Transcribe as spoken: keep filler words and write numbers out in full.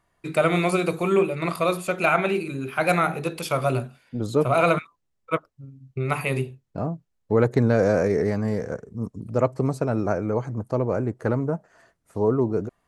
الكلام النظري ده كله، لان انا خلاص بشكل عملي الحاجه انا قدرت اشغلها. بالظبط. فاغلب من الناحيه دي. اه. ولكن لا- يعني ضربت مثلا ل- لواحد من الطلبه قال لي الكلام ده، فبقول له